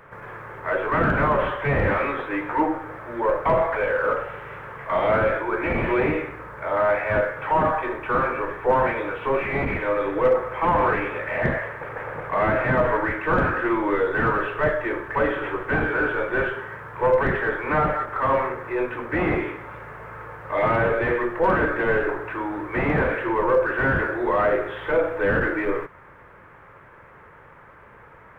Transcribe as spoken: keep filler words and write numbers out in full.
As the matter now stands, the group who are up there, uh, who initially uh, had talked in terms of forming an association under the Web Powering Act, uh, have returned to uh, their respective places of business, and this corporation has not come into being. Uh, they reported uh, to me and to a representative who I sent there to be a